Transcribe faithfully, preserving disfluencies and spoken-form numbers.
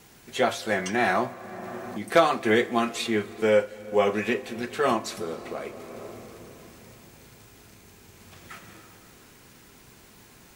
Adjust them now. You can't do it once you've uh, welded it to the transfer plate.